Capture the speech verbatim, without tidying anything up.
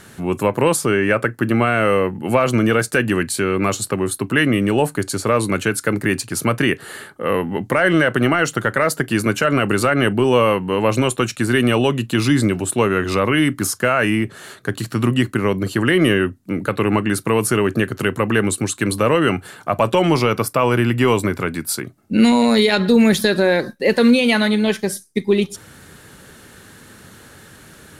Вот вопросы. Я так понимаю, важно не растягивать наше с тобой вступление, неловкость, и сразу начать с конкретики. Смотри, правильно я понимаю, что как раз-таки изначальное обрезание было важно с точки зрения логики жизни в условиях жары, песка и каких-то других природных явлений, которые могли спровоцировать некоторые проблемы с мужским здоровьем, а потом уже это стало религиозной традицией? Ну, я думаю, что это, это мнение, оно немножко спекулятивное.